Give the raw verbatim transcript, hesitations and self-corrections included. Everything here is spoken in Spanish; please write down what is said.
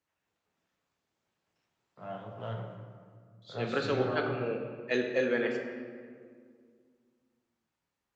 Siempre se busca como el, el beneficio.